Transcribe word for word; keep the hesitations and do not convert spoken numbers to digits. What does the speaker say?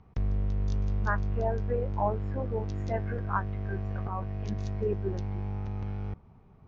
McKelvey also wrote several articles about instability.